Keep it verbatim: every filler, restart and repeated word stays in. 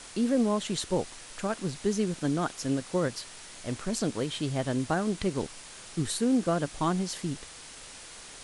Even while she spoke, Trot was busy with the knots and the cords, and presently she had unbound Tiggle, who soon got upon his feet.